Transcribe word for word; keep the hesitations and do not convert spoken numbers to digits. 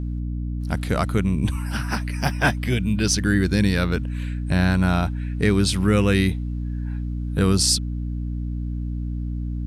I, cu- I couldn't I couldn't disagree with any of it. And uh, it was really, it was